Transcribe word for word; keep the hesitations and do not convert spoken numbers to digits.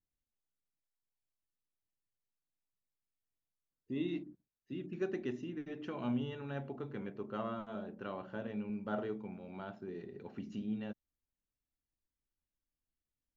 Sí, sí, fíjate que sí, de hecho, a mí en una época que me tocaba trabajar en un barrio como más de oficinas,